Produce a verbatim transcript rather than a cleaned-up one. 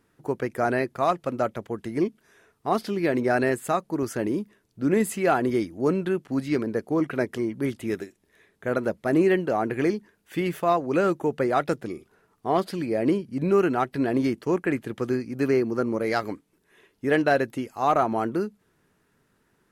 கோப்பைக்கான கால்பந்தாட்ட போட்டியில் ஆஸ்திரேலிய அணியான சாக்குரூஸ் அணி துனேசியா அணியை ஒன்று பூஜ்ஜியம் என்ற கோல் கணக்கில் வீழ்த்தியது. கடந்த பனிரண்டு ஆண்டுகளில் ஃபீஃபா உலகக்கோப்பை ஆட்டத்தில் ஆஸ்திரேலிய அணி இன்னொரு நாட்டின் அணியை தோற்கடித்திருப்பது இதுவே முதன்முறையாகும். இரண்டாயிரத்தி ஆறாம் ஆண்டு